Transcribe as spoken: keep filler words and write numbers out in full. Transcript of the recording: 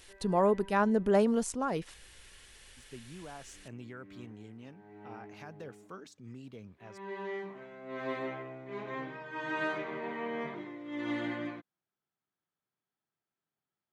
Tomorrow began the blameless life. The U S and the European Union uh, had their first meeting as...